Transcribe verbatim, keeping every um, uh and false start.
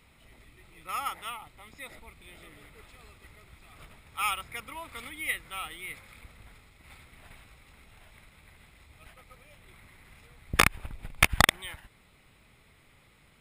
Да, да, там все спортрежимы. А, раскадровка, ну есть, да, есть.